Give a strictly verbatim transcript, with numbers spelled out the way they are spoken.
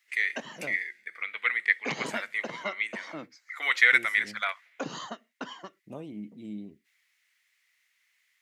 que, que de pronto permitía que uno pasara tiempo en familia, ¿no? Es como chévere Sí, también ese sí. lado. No, y, y,